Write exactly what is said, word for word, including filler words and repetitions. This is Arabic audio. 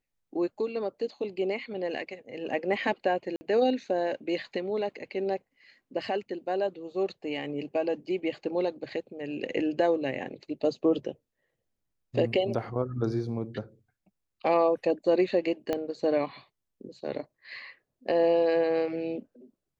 وكل ما بتدخل جناح من الأجنحة بتاعت الدول فبيختموا لك أكنك دخلت البلد وزرت يعني البلد دي، بيختموا لك بختم الدولة يعني في الباسبور ده. فكان ده حوار لذيذ مدة. اه كانت ظريفة جدا بصراحة بصراحة.